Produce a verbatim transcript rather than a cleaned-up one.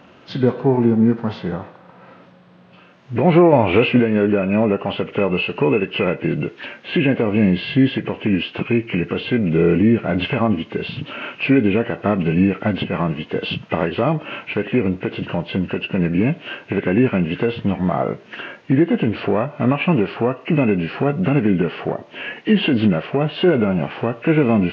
cybercours lire mieux point c a. Bonjour, je suis Daniel Gagnon, le concepteur de ce cours de lecture rapide. Si j'interviens ici, c'est pour t'illustrer qu'il est possible de lire à différentes vitesses. Tu es déjà capable de lire à différentes vitesses. Par exemple, je vais te lire une petite comptine que tu connais bien, je vais te la lire à une vitesse normale. Il était une fois un marchand de foie qui vendait du foie dans la ville de Foix. Il se dit, ma foi, c'est la dernière fois que je vends du